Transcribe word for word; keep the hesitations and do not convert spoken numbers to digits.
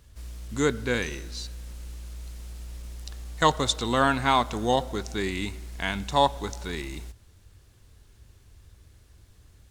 Good days. Help us to learn how to walk with Thee and talk with Thee